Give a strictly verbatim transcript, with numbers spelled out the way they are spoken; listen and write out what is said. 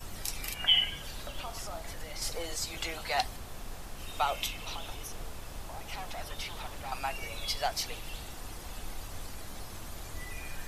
The plus side to this is you do get about two hundred, well, I count it as a two hundred round magazine, which is actually